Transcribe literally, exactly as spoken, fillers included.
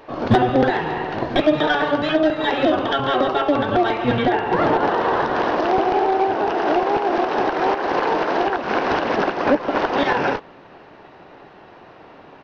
Magpulan. Ay kung saka ako binuhin mga iyo, makakawap ako ng low I Q nila. Kaya